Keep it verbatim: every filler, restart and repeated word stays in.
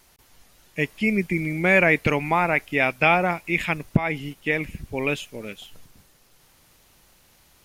Εκείνη την ημέρα η Τρομάρα και η Αντάρα είχαν πάγει κι έλθει πολλές φορές.